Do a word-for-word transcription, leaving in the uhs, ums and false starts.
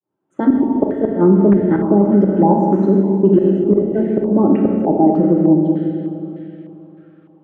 zwanzig Boxer waren von den Arbeitern der Glashütte, die Glasblitzer, Trümmer und Holzarbeiter bewohnt.